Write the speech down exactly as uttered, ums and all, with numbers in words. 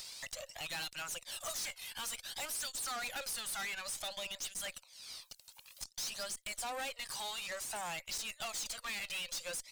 I did. I got up and I was like, oh shit. I was like, I'm so sorry, I'm so sorry. And I was fumbling and she was like, she goes, it's alright, Nicole, you're fine. She, oh, she took my I D and she goes,